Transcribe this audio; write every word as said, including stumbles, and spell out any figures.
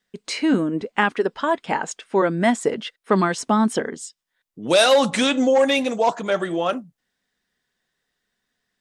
tuned after the podcast for a message from our sponsors. Well, good morning and welcome, everyone.